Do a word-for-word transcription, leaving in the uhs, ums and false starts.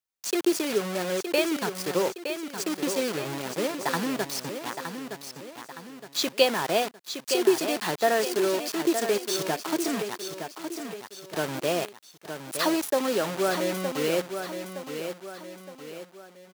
신피실 용량을 뺀 값으로 신피실 용량을 나눈 값입니다. 쉽게 말해 신피질이 발달할수록 신피질의 기가 커집니다. 그런데 사회성을 연구하는 뇌